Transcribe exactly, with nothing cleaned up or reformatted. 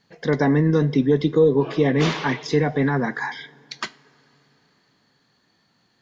Tratamendu antibiotiko egokiaren atzerapena dakar.